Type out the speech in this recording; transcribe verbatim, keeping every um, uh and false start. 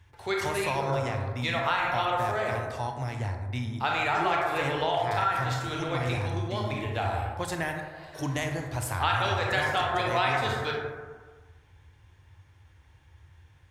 quickly. You know, I am not afraid. I mean, I'd like to live a long time just to annoy people who want me to die. เพราะฉะนั้นคุณได้เรื่องภาษา I know that that's not real righteous, but